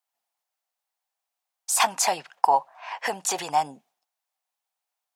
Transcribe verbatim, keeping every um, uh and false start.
상처 입고 흠집이 난